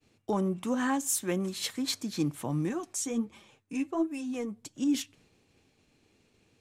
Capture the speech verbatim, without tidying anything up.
Und du hast, wenn ich richtig informiert bin, überwiegend ist